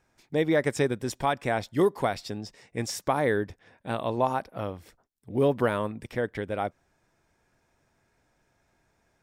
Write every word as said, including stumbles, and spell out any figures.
Maybe I could say that this podcast, your questions, inspired uh, a lot of Will Brown, the character that I've